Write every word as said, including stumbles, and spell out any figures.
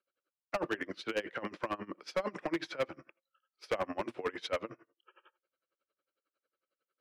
Our readings today come from Psalm twenty-seven, Psalm one forty-seven,